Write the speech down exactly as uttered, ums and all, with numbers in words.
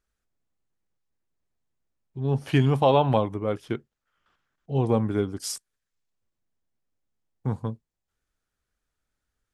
Bunun filmi falan vardı belki. Oradan bilebilirsin. Hı hı.